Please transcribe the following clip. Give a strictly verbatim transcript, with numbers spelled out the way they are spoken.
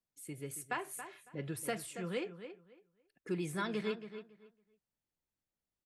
ces espaces, de s'assurer que les ingrédients